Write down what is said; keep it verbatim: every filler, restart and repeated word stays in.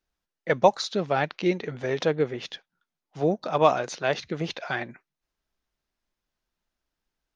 Er boxte weitgehend im Weltergewicht, wog aber als Leichtgewicht ein.